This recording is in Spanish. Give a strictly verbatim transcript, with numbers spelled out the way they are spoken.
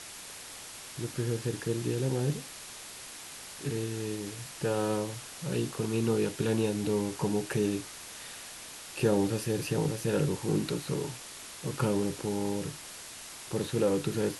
lo que se acerca el Día de la Madre. Eh, está ahí con mi novia planeando como que qué vamos a hacer, si vamos a hacer algo juntos o, o cada uno por, por su lado. Tú sabes